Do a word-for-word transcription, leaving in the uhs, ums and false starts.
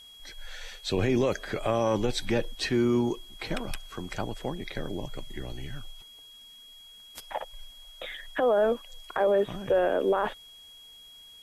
So, hey, look, uh, let's get to Kara from California. Kara, welcome. You're on the air. Hello. I was Hi. the last